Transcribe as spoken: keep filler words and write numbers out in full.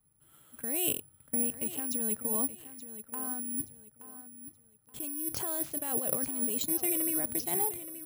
Great, great. It sounds really cool. It sounds really cool. Um, um, can you tell us about what organizations are going to be represented?